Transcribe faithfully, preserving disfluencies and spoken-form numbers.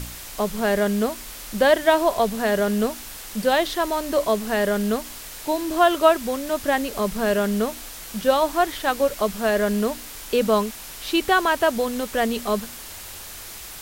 অভয়ারণ্য, দর্রাহ অভয়ারণ্য, জয়সামন্দ অভয়ারণ্য, কুম্ভলগড় বন্যপ্রাণী অভয়ারণ্য, জওহর সাগর অভয়ারণ্য এবং সীতা মাতা বন্যপ্রাণী অভয়ারণ্য।